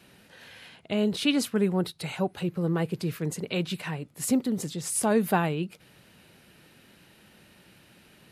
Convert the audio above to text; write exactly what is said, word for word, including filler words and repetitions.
And she just really wanted to help people and make a difference and educate. The symptoms are just so vague.